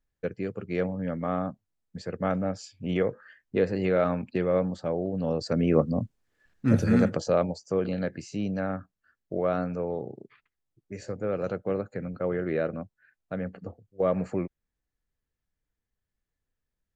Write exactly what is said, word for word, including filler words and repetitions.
divertido porque íbamos mi mamá, mis hermanas y yo, y a veces llegábamos, llevábamos a uno o dos amigos, ¿no? Entonces la Ujú. pasábamos todo el día en la piscina, jugando, y son de verdad recuerdos que nunca voy a olvidar, ¿no? También pues, jugábamos fútbol